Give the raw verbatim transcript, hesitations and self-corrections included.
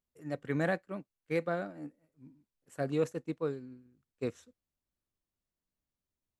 En la primera creo que va, eh, salió este tipo, el que es